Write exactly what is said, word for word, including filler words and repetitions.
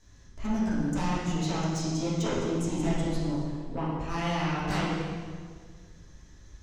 他们可能在学校的期间就已经自己在做什么网拍啊、卖